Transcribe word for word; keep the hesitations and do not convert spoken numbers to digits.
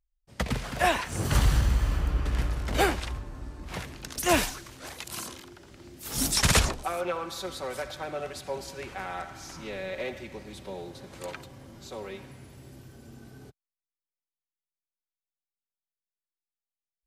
Oh, no, I'm so sorry. That chime only responds to the axe. Yeah, and people whose balls have dropped. Sorry.